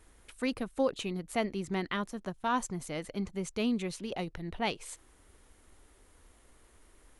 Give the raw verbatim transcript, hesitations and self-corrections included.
A freak of fortune had sent these men out of the fastnesses into this dangerously open place.